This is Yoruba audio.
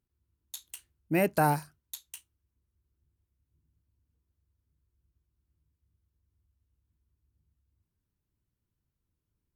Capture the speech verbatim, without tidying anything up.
mẹ́ta,